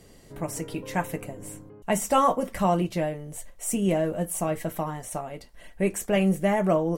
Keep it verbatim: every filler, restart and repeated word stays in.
prosecute traffickers. I start with Carly Jones, C E O at Cypher Fireside, who explains their role